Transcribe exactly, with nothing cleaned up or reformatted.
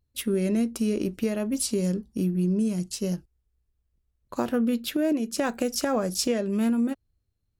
cwene tye i pyera abicel i wi mia acel. Koto bene cwe ni cake cawa acel meno